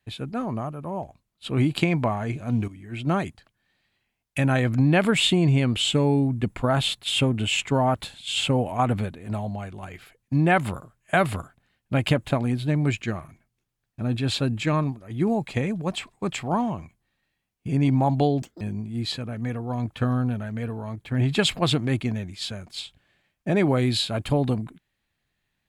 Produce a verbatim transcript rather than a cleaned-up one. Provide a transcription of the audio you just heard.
I said, no, not at all. So he came by on New Year's night. And I have never seen him so depressed, so distraught, so out of it in all my life. Never, ever. And I kept telling him, his name was John. And I just said, John, are you okay? What's what's wrong? And he mumbled, and he said, I made a wrong turn, and I made a wrong turn. He just wasn't making any sense. Anyways, I told him,